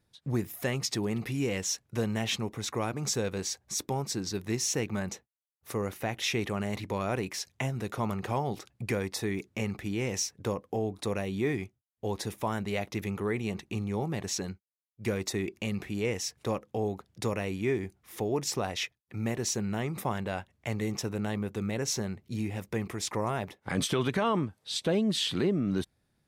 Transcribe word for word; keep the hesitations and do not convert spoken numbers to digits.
With thanks to N P S, the National Prescribing Service, sponsors of this segment. For a fact sheet on antibiotics and the common cold, go to n p s dot org dot a u, or to find the active ingredient in your medicine, go to n p s dot org dot a u forward slash medicine name finder and enter the name of the medicine you have been prescribed. And still to come, staying slim. The